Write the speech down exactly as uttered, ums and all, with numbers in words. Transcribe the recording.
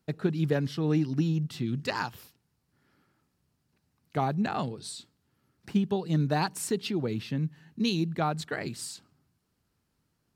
that could eventually lead to death. God knows. People in that situation need God's grace.